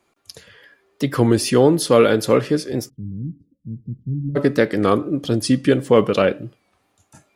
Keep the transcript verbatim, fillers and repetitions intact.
Die Kommission soll ein solches Instrument auf der Grundlage der genannten Prinzipien vorbereiten.